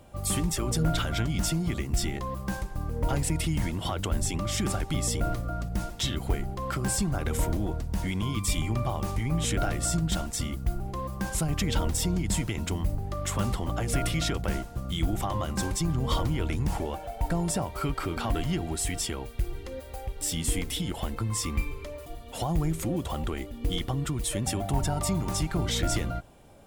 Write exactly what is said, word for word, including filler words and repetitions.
全球将产生一千亿连接 ，I C T 云化转型势在必行，智慧可信赖的服务与你一起拥抱云时代新商机。在这场千亿巨变中，传统的 I C T 设备已无法满足金融行业灵活、高效和可靠的业务需求，急需替换更新。华为服务团队已帮助全球多家金融机构实现